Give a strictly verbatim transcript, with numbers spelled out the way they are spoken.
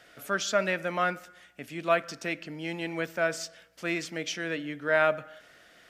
The first Sunday of the month, if you'd like to take communion with us, please make sure that you grab